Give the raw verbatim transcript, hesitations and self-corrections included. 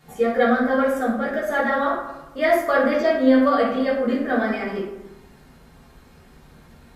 या क्रमांकावर संपर्क साधावा। या स्पर्धेच्या नियम व अटी या पुढील प्रमाणे आहेत।